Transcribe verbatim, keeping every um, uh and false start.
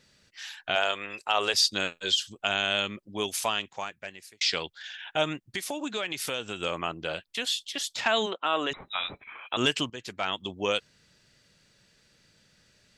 um, our listeners um, will find quite beneficial. Um, before we go any further, though, Amanda, just just tell our listeners a little bit about the work.